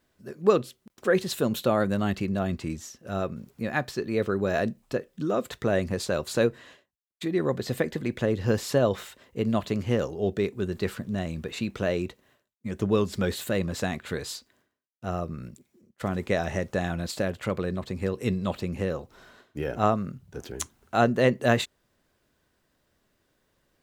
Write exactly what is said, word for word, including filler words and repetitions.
the world's greatest film star in the nineteen nineties, um, you know, absolutely everywhere, and uh, loved playing herself. So Julia Roberts effectively played herself in Notting Hill, albeit with a different name, but she played, you know, the world's most famous actress, um, trying to get her head down and stay out of trouble in Notting Hill, in Notting Hill. Yeah, um, that's right. And then uh,